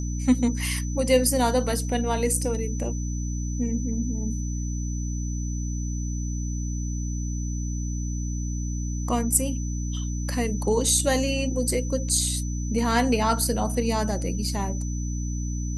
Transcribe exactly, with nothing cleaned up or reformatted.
मुझे भी सुना दो बचपन वाली स्टोरी तो। हम्म हम्म हम्म। कौन सी? खरगोश वाली मुझे कुछ ध्यान नहीं, आप सुनाओ फिर याद आ जाएगी शायद।